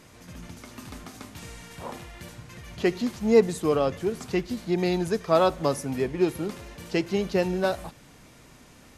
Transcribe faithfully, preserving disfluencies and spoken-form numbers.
Kekik niye bir sonra atıyoruz? Kekik yemeğinizi karartmasın diye, biliyorsunuz. Kekiğin kendine